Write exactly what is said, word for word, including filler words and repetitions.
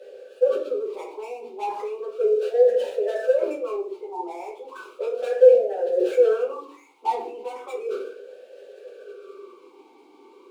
Eu tive sequência na prima que ele já terminou o ensino médio, ele está terminando esse ano, mas ele vai fazer